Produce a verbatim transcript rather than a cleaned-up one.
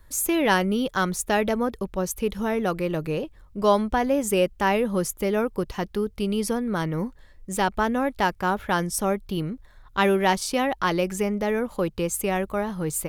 পিছে ৰাণী আমষ্টাৰডামত উপস্থিত হোৱাৰ লগে লগে গম পালে যে তাইৰ হোষ্টেলৰ কোঠাটো তিনিজন মানুহ জাপানৰ টাকা ফ্ৰান্সৰ টিম আৰু ৰাছিয়াৰ আলেকজেণ্ডাৰৰ সৈতে শ্বেয়াৰ কৰা হৈছে।